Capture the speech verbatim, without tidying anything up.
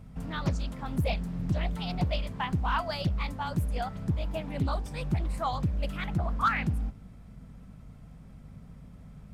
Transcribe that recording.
Technology comes in. Jointly innovated by Huawei and Baosteel, they can remotely control mechanical arms